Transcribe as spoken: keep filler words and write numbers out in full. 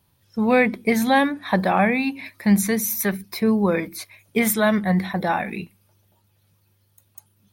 The word Islam Hadari consists of two words, Islam and Hadari.